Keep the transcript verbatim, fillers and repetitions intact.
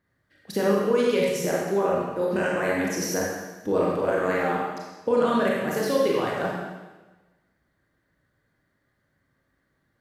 siellä on oikeasti siellä Puolan ja Ukrainan rajametsissä, Puolan puolen rajaa, on amerikkalaisia sotilaita.